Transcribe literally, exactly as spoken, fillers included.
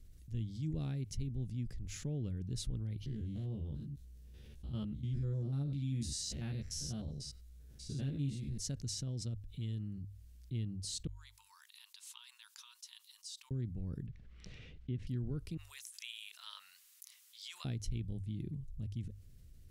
the U I table view controller, this one right here, the yellow one, um, you're allowed to use static cells. So that means you can set the cells up in, in Storyboard and define their content in Storyboard. If you're working with the um, U I table view, like you've